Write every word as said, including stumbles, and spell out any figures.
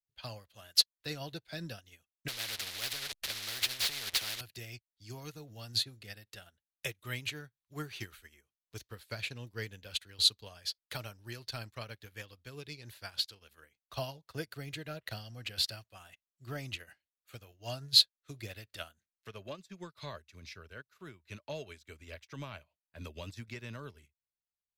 Power plants, they all depend on you. No matter the weather, emergency, or time of day, you're the ones who get it done. At Grainger, we're here for you with professional-grade industrial supplies. Count on real-time product availability and fast delivery. Call, click Grainger dot com, or just stop by. Grainger, for the ones who get it done. For the ones who work hard to ensure their crew can always go the extra mile, and the ones who get in early